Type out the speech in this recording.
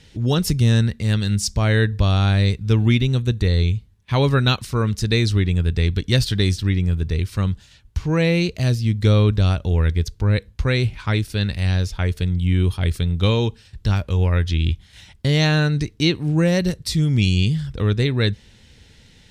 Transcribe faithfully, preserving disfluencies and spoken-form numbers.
once again am inspired by the reading of the day. However, not from today's reading of the day, but yesterday's reading of the day from pray as you go dot org. It's pray, pray hyphen as hyphen you hyphen go dot org. And it read to me, or they read,